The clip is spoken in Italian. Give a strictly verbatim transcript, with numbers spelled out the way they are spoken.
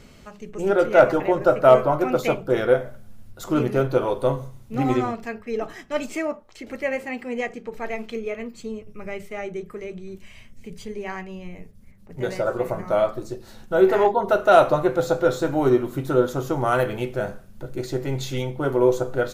In realtà ti ho contattato anche per sapere, scusami, ti ho interrotto? No, dimmi, dimmi. No, tranquillo. No, dicevo, ci poteva essere anche un'idea, tipo fare anche gli arancini, magari se hai dei colleghi siciliani. Beh, sarebbero essere, fantastici. No, no io ti avevo contattato anche per sapere se voi dell'ufficio delle risorse umane venite, perché siete in cinque, volevo sapere